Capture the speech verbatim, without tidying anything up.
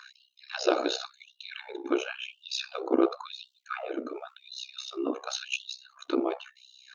Для захисту квартири від пожежі і світокороткого замикання рекомендується установка сучасних автоматів